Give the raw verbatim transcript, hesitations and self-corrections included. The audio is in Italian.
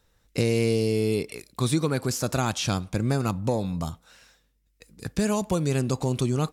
E così come questa traccia per me è una bomba, però poi mi rendo conto di una